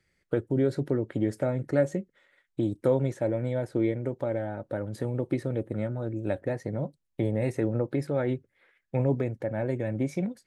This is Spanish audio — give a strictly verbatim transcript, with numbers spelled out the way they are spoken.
Fue curioso por lo que yo estaba en clase y todo mi salón iba subiendo para, para un segundo piso donde teníamos la clase, ¿no? Y en ese segundo piso hay unos ventanales grandísimos